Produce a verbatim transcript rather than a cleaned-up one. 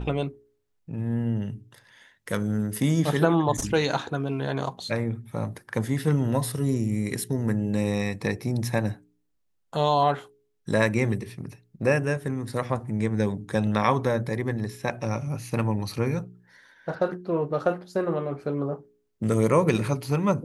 احلى منه. امم كان في فيلم. افلام مصرية احلى منه يعني اقصد. ايوه فهمتك، كان في فيلم مصري اسمه من آه، تلاتين سنة. اه عارف. لا جامد الفيلم ده، ده ده فيلم بصراحة كان جامد أوي، وكان عودة تقريبا للسقا على السينما المصرية. دخلته دخلته سينما انا الفيلم ده. ده يا راجل دخلت سينما؟